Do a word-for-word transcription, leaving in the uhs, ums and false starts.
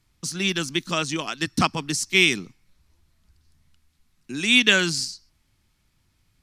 leaders because you're at the top of the scale. Leaders